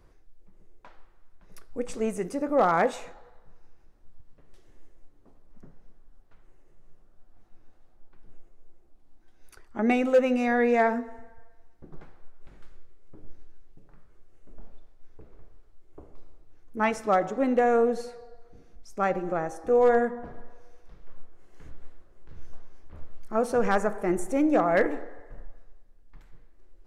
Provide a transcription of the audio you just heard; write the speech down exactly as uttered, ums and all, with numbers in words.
which leads into the garage. Our main living area. Nice large windows, sliding glass door. Also has a fenced-in yard.